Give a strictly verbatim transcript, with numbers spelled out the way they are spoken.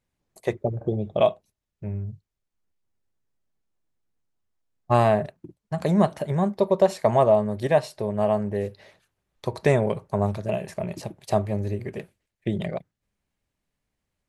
結果の国から。うん。はい。なんか今、た今んとこ確かまだあのギラシと並んで得点王かなんかじゃないですかね。チャ、チャンピオンズリーグで、フィーニャが。